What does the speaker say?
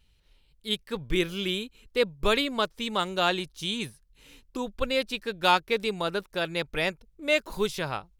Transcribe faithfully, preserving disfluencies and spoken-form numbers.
इक बिरली ते बड़ी मती मंग आह्‌ली चीज तुप्पने च इक गाह्कै दी मदद करने परैंत्त में खुश हा।